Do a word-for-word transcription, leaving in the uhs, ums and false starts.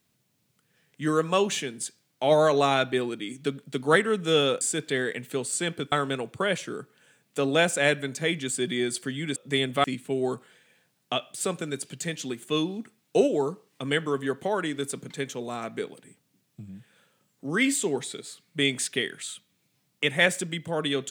Your emotions are a liability. The, the greater the sit there and feel sympathy, environmental pressure, the less advantageous it is for you to the invite for uh, something that's potentially food or a member of your party that's a potential liability. Mm-hmm. Resources being scarce. It has to be part of your